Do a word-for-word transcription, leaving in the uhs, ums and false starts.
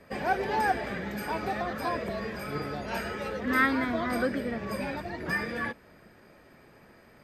नाही नाही बघ तिकडे